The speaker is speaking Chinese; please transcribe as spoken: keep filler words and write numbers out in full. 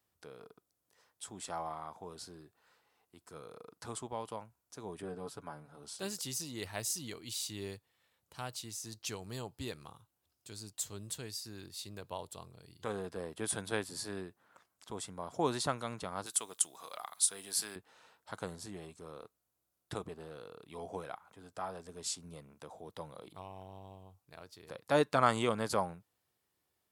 的促销啊，或者是一个特殊包装，这个我觉得都是蛮合适的。但是其实也还是有一些，它其实酒没有变嘛，就是纯粹是新的包装而已。对对对，就纯粹只是做新包装，或者是像刚刚讲，它是做个组合啦，所以就是它可能是有一个特别的优惠啦，就是搭的这个新年的活动而已。哦，了解。对，但当然也有那种